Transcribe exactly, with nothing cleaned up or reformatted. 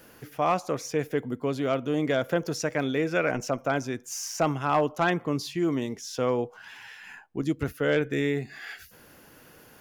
fast or safe because you are doing a femtosecond laser and sometimes it's somehow time consuming. So would you prefer the